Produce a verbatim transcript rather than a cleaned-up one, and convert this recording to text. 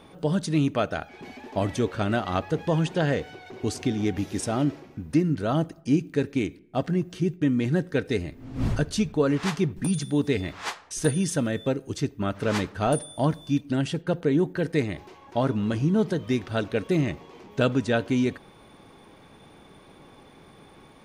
पहुंच नहीं पाता और जो खाना आप तक पहुंचता है उसके लिए भी किसान दिन रात एक करके अपने खेत में मेहनत करते हैं, अच्छी क्वालिटी के बीज बोते हैं, सही समय पर उचित मात्रा में खाद और कीटनाशक का प्रयोग करते हैं और महीनों तक देखभाल करते हैं, तब जाके ये